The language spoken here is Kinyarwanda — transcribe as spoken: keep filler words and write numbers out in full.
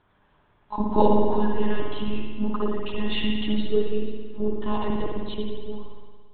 kuko uko Azera ati mu kazi kenshi cyuzuye muta ajya mu kiruhuko